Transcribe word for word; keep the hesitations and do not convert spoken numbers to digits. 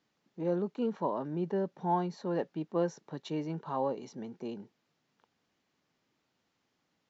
we're looking for A middle point so that people's purchasing power is maintained